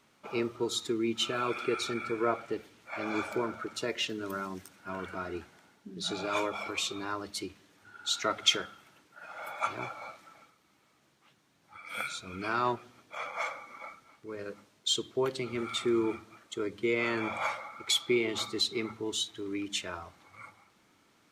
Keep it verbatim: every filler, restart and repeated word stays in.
impulse to reach out gets interrupted, and we form protection around our body. This is our personality structure. Yeah? So now we're supporting him to, to again experience this impulse to reach out.